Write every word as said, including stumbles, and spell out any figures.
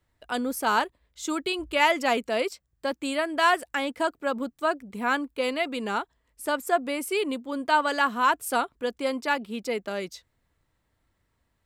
अनुसार शूटिंग कयल जाइत अछि तँ तीरन्दाज आँखिक प्रभुत्वक ध्यान कयने बिना सबसँ बेसी निपुणता वला हाथसँ प्रत्यञ्चा घीचैत अछि।